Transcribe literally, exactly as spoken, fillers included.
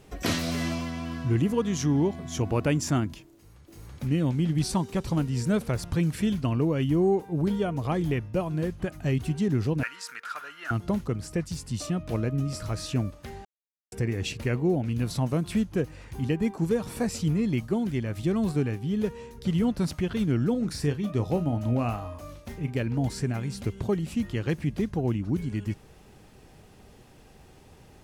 Le livre du jour sur Bretagne cinq. Né en mille huit cent quatre-vingt-dix-neuf à Springfield dans l'Ohio, William Riley Burnett a étudié le journalisme et travaillé un temps comme statisticien pour l'administration. Installé à Chicago en mille neuf cent vingt-huit, il a découvert fasciné les gangs et la violence de la ville qui lui ont inspiré une longue série de romans noirs. Également scénariste prolifique et réputé pour Hollywood, il est